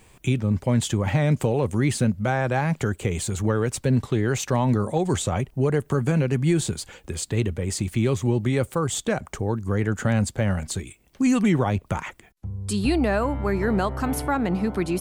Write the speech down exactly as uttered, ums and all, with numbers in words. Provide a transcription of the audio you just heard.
Edlin points to a handful of recent bad actor cases where it's been clear stronger oversight would have prevented abuses. This database, he feels, will be a first step toward greater transparency. We'll be right back. Do you know where your milk comes from and who produces